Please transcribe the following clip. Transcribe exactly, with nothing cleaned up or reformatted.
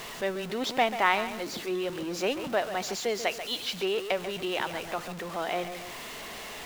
when we do spend time, it's really amazing. But my sister is like each day, every day, I'm like talking to her, and